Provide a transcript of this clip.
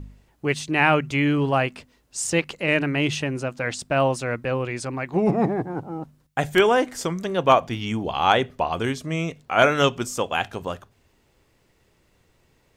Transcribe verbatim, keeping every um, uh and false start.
which now do like sick animations of their spells or abilities. I'm like, ooh. I feel like something about the U I bothers me. I don't know if it's the lack of like